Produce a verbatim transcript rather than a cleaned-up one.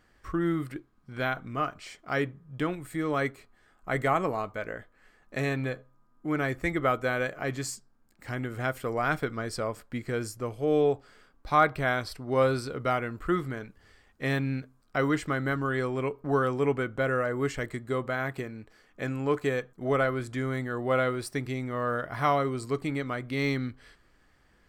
proved that much. I don't feel like I got a lot better. And when I think about that, I just kind of have to laugh at myself, because the whole podcast was about improvement. And I wish my memory a little were a little bit better. I wish I could go back and, and look at what I was doing or what I was thinking or how I was looking at my game